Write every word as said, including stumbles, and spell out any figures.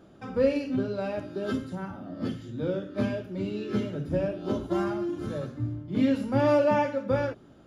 Baby laughed at the time. She looked at me in a terrible frown. She said, "You smell like a bird."